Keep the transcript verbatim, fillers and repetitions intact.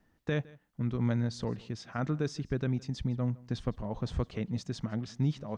Und um ein solches handelt es sich bei der Mietzinsminderung des Verbrauchers vor Kenntnis des Mangels nicht aus.